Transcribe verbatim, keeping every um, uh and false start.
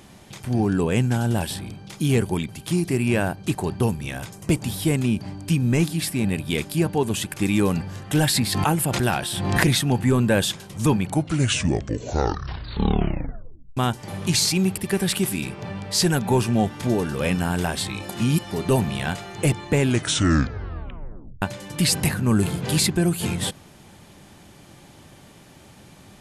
που ολοένα αλλάζει. Η εργοληπτική εταιρεία Οικοντόμια πετυχαίνει τη μέγιστη ενεργειακή απόδοση κτηρίων κλάσης Α πλας, χρησιμοποιώντας δομικό πλαίσιο από χάρη. Μα η σύμμικτη κατασκευή σε έναν κόσμο που ολοένα αλλάζει. Η Οικοντόμια επέλεξε της τεχνολογικής υπεροχής.